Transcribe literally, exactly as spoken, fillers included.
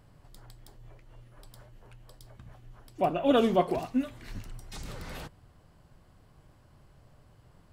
Guarda, ora lui va qua. No.